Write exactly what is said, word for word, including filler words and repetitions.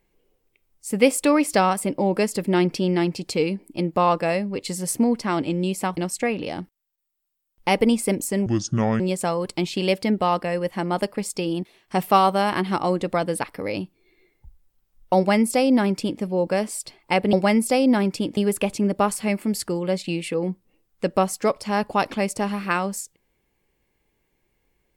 So this story starts in August of nineteen ninety-two in Bargo, which is a small town in New South Wales, Australia. Ebony Simpson was nine years old and she lived in Bargo with her mother Christine, her father and her older brother Zachary. On Wednesday, nineteenth of August, Ebony on Wednesday, nineteenth, he was getting the bus home from school as usual. The bus dropped her quite close to her house.